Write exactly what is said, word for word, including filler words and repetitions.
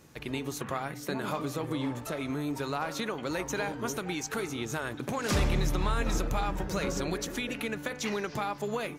Like an evil surprise, then it hovers over you to tell you millions of lies. You don't relate to that? Must not be as crazy as I am. The point I'm making is the mind is a powerful place, and what you feed it can affect you in a powerful way.